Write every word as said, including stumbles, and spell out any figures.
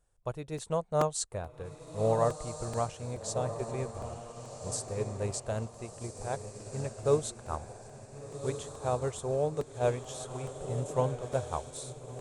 But it is not now scattered, nor are people rushing excitedly about. Instead, they stand thickly packed in a close clump, which covers all the carriage sweep in front of the house.